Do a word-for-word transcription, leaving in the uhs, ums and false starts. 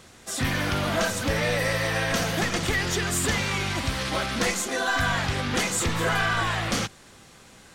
To the sphere. Baby, can't you see what makes me lie, makes you cry?